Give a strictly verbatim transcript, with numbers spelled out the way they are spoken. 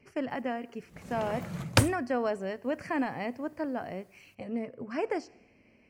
كيف القدر كيف كسار انه تجوزت واتخنقت واتطلقت يعني. وهيدا